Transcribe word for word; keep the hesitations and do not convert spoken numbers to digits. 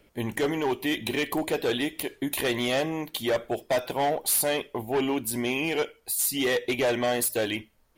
Une communauté gréco-catholique ukrainienne qui a pour patron saint Volodymyr s'y est également installée.